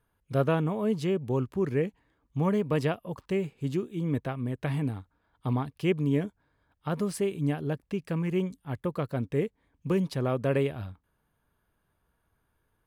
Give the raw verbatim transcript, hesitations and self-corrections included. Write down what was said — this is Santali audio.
ᱫᱟᱫᱟ, ᱱᱚᱜᱼᱚᱭ ᱡᱮ ᱵᱳᱞᱯᱩᱨ ᱨᱮ ᱢᱚᱲᱮ ᱵᱟᱡᱟᱜ ᱚᱠᱛᱮ ᱦᱤᱡᱩᱜ ᱤᱧ ᱢᱮᱛᱟᱫ ᱢᱮ ᱛᱟᱦᱮᱱᱟ ᱟᱢᱟᱜ ᱠᱮᱵ ᱱᱤᱭᱟᱹ, ᱟᱫᱚ ᱥᱮ ᱤᱧᱟᱹᱜ ᱞᱟᱹᱠᱛᱤ ᱠᱟᱹᱢᱤᱨᱮᱧ ᱟᱴᱚᱠ ᱟᱠᱟᱱᱛᱮ ᱵᱟᱹᱧ ᱪᱟᱞᱟᱣ ᱫᱟᱲᱮᱭᱟᱜᱼᱟ ᱾